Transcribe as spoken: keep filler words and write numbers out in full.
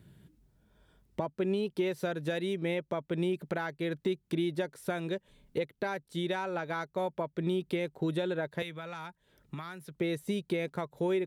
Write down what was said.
पपनी के सर्जरी मे पपनीक प्राकृतिक क्रीजक संग एकटा चीरा लगा क पपनी केँ खूजल रखै बला मांसपेशी केँ खखोरि क